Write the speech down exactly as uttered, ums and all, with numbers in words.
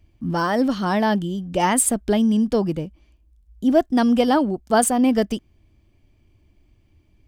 Valve ಹಾಳಾಗಿ gas supply ನಿಂತೋಗಿದೆ, ಇವತ್ ನಮ್ಗೆಲ್ಲ ಉಪ್ವಾಸನೇ ಗತಿ.